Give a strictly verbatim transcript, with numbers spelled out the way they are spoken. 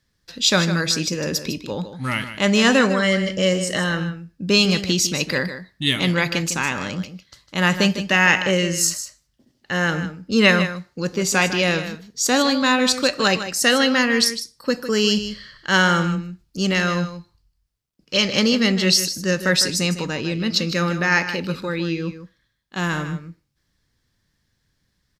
showing mercy to those people. Right. And the other one is um, being a peacemaker yeah. and reconciling. And I think that that is, um, you know, with this idea of settling matters quick, like settling matters quickly, um, you know, and, and even just the first example that you had mentioned, going back before you, um,